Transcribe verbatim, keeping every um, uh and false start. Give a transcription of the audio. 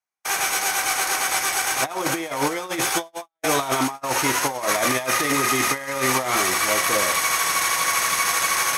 That would be a really slow idle on a Model T Ford. I mean, that thing would be barely running. That's it.